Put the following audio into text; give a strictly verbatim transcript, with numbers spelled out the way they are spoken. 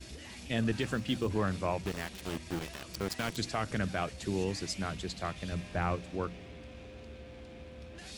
and the different people who are involved in actually doing that. So it's not just talking about tools. It's not just talking about work.